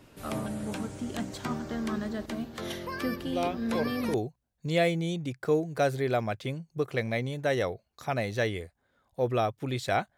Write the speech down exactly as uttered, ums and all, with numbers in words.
बहुत ही अच्छा होटल माना जाता है क्योंकि मैंने नियायनि दिगखौ गाज्रि लामाथिं बोख्लेंनायनि दायाव खानाय जायो अब्ला पुलिसआ